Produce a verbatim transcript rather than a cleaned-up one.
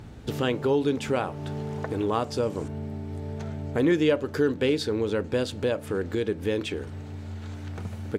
To find golden trout, and lots of them. I knew the Upper Kern Basin was our best bet for a good adventure.